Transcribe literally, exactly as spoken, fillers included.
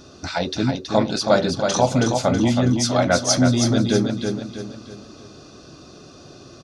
Halten kommt es bei den betroffenen Familien zu einer zunehmenden